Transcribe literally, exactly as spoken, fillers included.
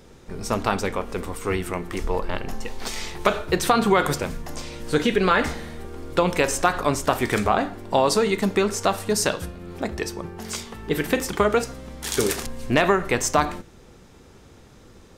Sometimes I got them for free from people, and yeah. But it's fun to work with them. So keep in mind, don't get stuck on stuff you can buy. Also, you can build stuff yourself, like this one. If it fits the purpose, do it. Never get stuck